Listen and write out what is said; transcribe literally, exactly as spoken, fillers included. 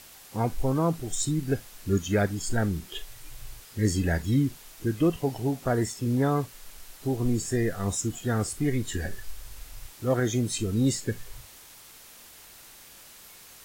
en prenant pour cible le djihad islamique. Mais il a dit que d'autres groupes palestiniens fournissaient un soutien spirituel. Le régime sioniste